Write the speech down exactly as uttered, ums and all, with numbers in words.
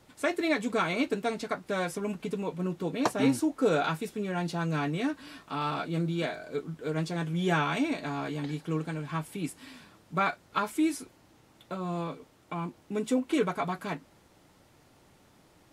Saya teringat juga eh tentang cakap uh, sebelum kita penutup eh saya hmm. suka Hafiz punya rancangan ya uh, yang dia uh, rancangan Ria eh uh, yang dikeluarkan oleh Hafiz. Ba Hafiz uh, uh, mencongkil bakat-bakat